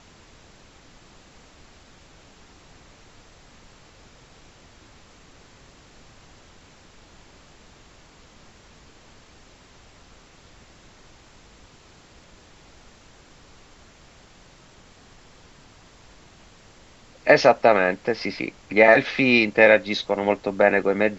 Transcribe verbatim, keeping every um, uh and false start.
Esattamente, sì, sì. Gli elfi interagiscono molto bene con i mezzi